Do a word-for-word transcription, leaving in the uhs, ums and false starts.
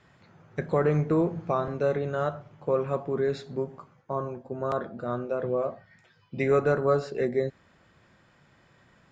According to Pandharinath Kolhapure's book on Kumar Gandharva, Deodhar was against